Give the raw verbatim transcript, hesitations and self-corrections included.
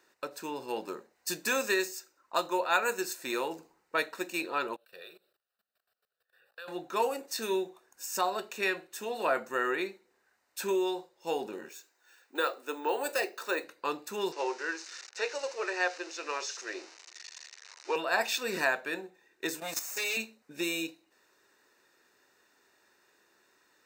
a tool holder. To do this, I'll go out of this field by clicking on OK. And we'll go into SolidCAM Tool Library, Tool Holders. Now, the moment I click on Tool Holders, take a look what happens on our screen. What will actually happen is we see the